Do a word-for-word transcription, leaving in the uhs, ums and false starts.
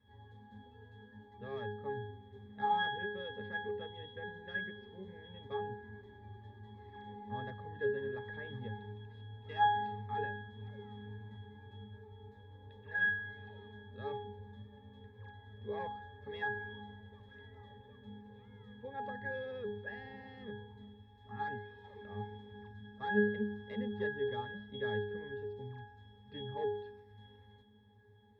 So, jetzt komm. Ah, Hilfe, es erscheint unter mir. Ich werde hineingezogen in den Bann. Oh, und da kommen wieder seine Lakaien hier. Sterbt alle. Ja. So. Du auch. Komm her. Sprungattacke. Bam. Mann. So. Mann, es endet ja hier gar nicht. Egal, ich kümmere mich jetzt um den Haupt.